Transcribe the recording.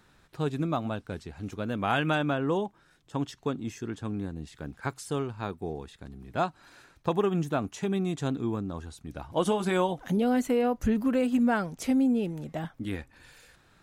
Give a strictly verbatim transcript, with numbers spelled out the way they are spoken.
터지는 막말까지 한 주간의 말말말로 정치권 이슈를 정리하는 시간 각설하고 시간입니다. 더불어민주당 최민희 전 의원 나오셨습니다. 어서 오세요. 안녕하세요. 불굴의 희망 최민희입니다. 예.